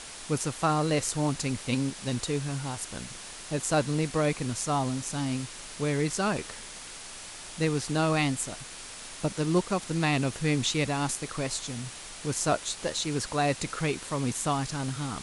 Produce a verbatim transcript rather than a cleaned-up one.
was a far less haunting thing than to her husband, had suddenly broken the silence, saying, "Where is Oak?" There was no answer, but the look of the man of whom she had asked the question was such that she was glad to creep from his sight unharmed.